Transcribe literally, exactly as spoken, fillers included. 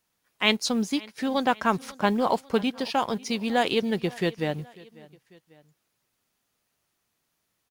Ein zum Sieg führender Kampf kann nur auf politischer und ziviler Ebene geführt werden.